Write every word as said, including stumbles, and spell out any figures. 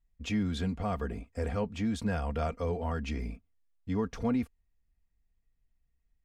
Jews in Poverty at help jews now dot org. Your twenty